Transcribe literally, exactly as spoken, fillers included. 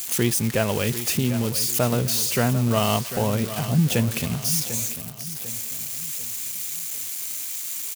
Freeze and Galloway. Team was fellow Stranraer boy Alan Jenkins.